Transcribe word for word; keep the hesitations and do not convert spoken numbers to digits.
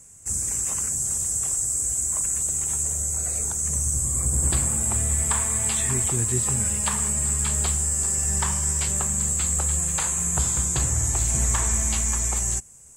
樹液が出てない。